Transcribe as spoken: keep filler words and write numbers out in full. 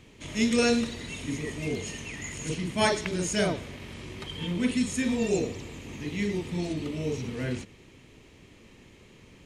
England is at war, but she fights with herself in a wicked civil war that you will call the Wars of the Roses.